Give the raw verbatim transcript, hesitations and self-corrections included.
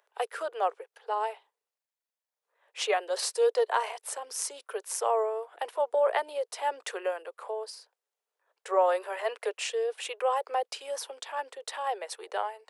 I could not reply. She understood that I had some secret sorrow, and forbore any attempt to learn the cause. Drawing her handkerchief, she dried my tears from time to time as we dined.